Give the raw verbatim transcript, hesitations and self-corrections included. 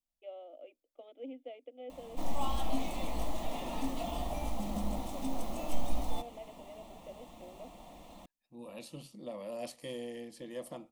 Yo, hoy, como tú dijiste, hoy tengo eso de... Bueno, eso es, la verdad es que sería fantástico.